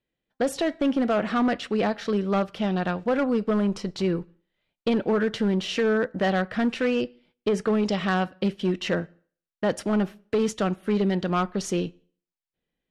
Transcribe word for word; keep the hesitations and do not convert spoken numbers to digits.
Let's start thinking about how much we actually love Canada. What are we willing to do in order to ensure that our country is going to have a future that's one of based on freedom and democracy?